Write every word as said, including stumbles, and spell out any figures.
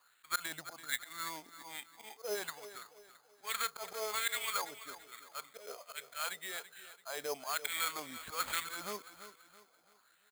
వెళ్ళిపోతుంది వెళ్ళిపోతాడు వరద తక్కువ మళ్ళీ వచ్చేస్తాడు దానికి ఆయన మాటలలో విశ్వాసం లేదు